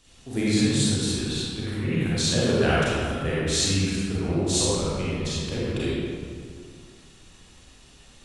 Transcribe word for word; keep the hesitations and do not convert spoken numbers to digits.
In these instances, the communicants never doubted that they received the Lord's Supper in its integrity.